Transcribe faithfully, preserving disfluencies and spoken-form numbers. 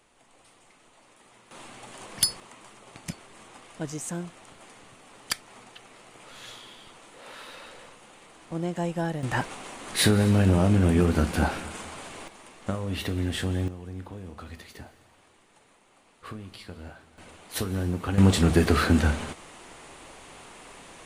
おじさん、お願いがあるんだ。数年前の雨の夜だった。青い瞳の少年が俺に声をかけてきた。雰囲気からそれなりの金持ちの出と踏んだ。